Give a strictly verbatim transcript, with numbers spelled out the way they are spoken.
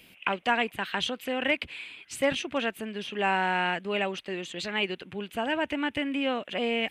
hautagaitza jasotze horrek zer suposatzen duzula duela uste duzu? Esan nahi dut, bultzada bat ematen dio e,